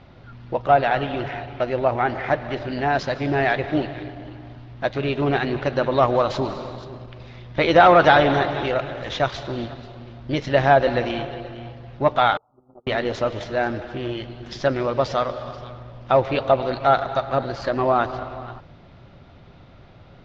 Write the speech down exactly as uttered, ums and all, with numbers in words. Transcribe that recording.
وقال علي رضي الله عنه: حدث الناس بما يعرفون، أتريدون أن يكذب الله ورسوله؟ فإذا أورد علينا شخص مثل هذا الذي وقع عليه الصلاة والسلام في السمع والبصر أو في قبض السماوات